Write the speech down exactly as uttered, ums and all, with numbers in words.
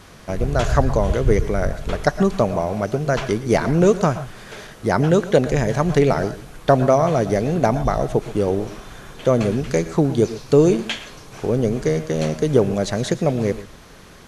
À, chúng ta không còn cái việc là là cắt nước toàn bộ, mà chúng ta chỉ giảm nước thôi, giảm nước trên cái hệ thống thủy lợi, trong đó là vẫn đảm bảo phục vụ cho những cái khu vực tưới của những cái cái cái vùng mà sản xuất nông nghiệp.